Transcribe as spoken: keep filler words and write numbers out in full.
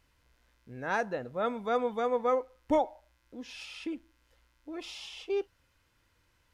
Nada. Vamos, vamos, vamos, vamos. Pum! Oxi. Oxi.